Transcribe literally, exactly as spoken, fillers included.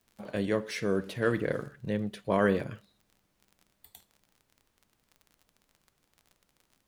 a Yorkshire Terrier named Varia.